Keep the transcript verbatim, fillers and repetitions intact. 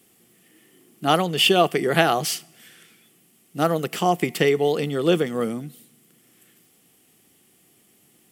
Not on the shelf at your house. Not on the coffee table in your living room.